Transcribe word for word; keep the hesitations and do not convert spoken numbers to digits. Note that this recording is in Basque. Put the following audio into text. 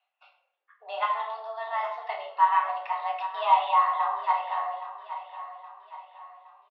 Bigarren Mundu Gerra ez zuten ipar amerikarrek ia ia laguntzarik eman.